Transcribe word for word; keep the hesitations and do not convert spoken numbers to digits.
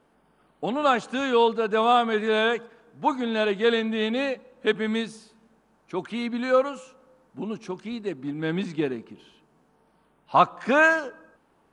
Onun açtığı yolda devam edilerek bugünlere gelindiğini hepimiz çok iyi biliyoruz. Bunu çok iyi de bilmemiz gerekir. Hakkı